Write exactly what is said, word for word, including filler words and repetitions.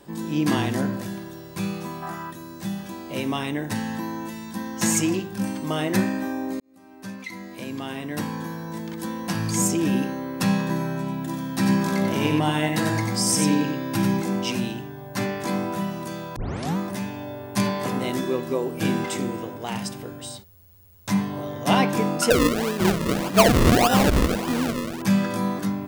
E minor, A minor, C minor, A minor, C, A minor, C, G. And then we'll go into the last verse. Well, I could tell you